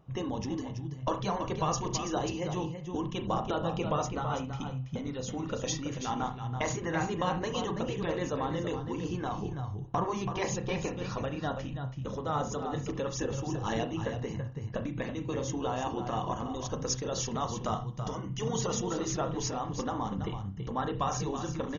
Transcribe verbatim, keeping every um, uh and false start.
मौजूद हैं और क्या उनके पास वो चीज आई है जो उनके बाप दादा के पास ना आई थी, यानी रसूल का तशरीफ लाना ऐसी निराली बात नहीं है जो कभी पहले जमाने में हुई ही ना हो। और वो ये कह सके कि खबर ही ना थी। खुदा अज़्ज़ा व जल की तरफ से रसूल आया भी करते हैं, कभी पहले कोई रसूल आया होता और हमने उसका तज़किरा सुना होता तो हम क्यों उस रसूल अलैहिस्सलातु वस्सलाम को ना मानते। तुम्हारे पास से उज़्र करने